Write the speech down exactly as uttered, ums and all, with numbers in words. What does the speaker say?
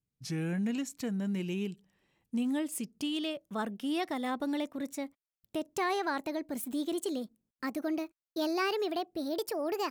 Journalist എന്ന നിലയിൽ നിങ്ങൾ സിറ്റിയിലെ വർഗീയ കലാപങ്ങളെക്കുറിച്ച് തെറ്റായ വാർത്തകൾ പ്രസിദ്ധീകരിച്ചില്ലേ? അതുകൊണ്ട് എല്ലാരും ഇവിടെ പേടിച്ചോടുക.